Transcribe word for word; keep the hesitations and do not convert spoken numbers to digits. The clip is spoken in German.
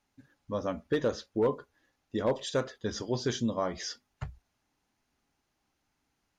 war Sankt Petersburg die Hauptstadt des Russischen Reichs.